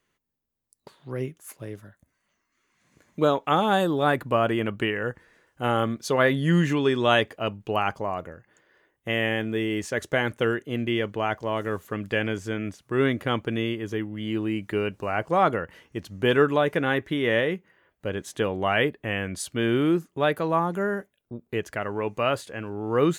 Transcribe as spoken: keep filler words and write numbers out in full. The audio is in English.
Great flavor. Well, I like body in a beer, um, so I usually like a black lager. And the Sex Panther India Black Lager from Denizens Brewing Company is a really good black lager. It's bitter like an I P A, but it's still light and smooth like a lager. It's got a robust and roasty